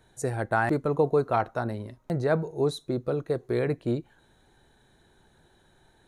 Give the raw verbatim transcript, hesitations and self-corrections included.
से हटाएं। पीपल को कोई काटता नहीं है। जब उस पीपल के पेड़ की